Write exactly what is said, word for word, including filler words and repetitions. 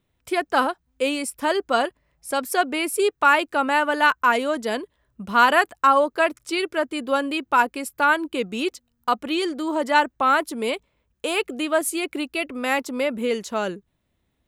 मुख्यतः एहि स्थल पर सबसँ बेसी पाइ कमाय वला आयोजन भारत आ ओकर चिर प्रतिद्वंद्वी पाकिस्तान के बीच अप्रैल दू हजार पाँच मे एक दिवसीय क्रिकेट मैच मे भेल छल।